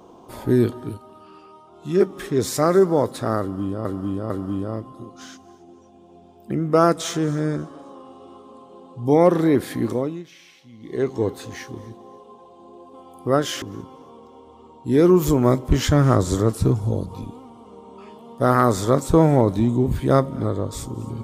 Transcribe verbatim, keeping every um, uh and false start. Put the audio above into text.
فقه. یه پسر با تربیت تربیت داشت. این بچه با رفیقای شیعه قاطی شد و شد. یه روز اومد پیش حضرت هادی، به حضرت هادی گفت ابن رسول